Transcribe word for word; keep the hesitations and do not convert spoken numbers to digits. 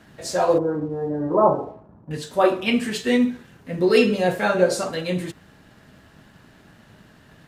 at salivary urinary level. And it's quite interesting, and believe me, I found out something interesting.